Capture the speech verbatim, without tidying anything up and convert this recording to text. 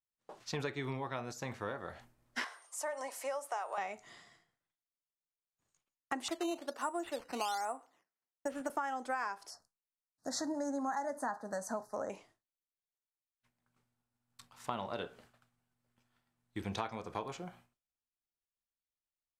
Seems like you've been working on this thing forever. Certainly feels that way. I'm shipping it to the publishers tomorrow. This is the final draft. There shouldn't be any more edits after this, hopefully. Final edit? You've been talking with the publisher?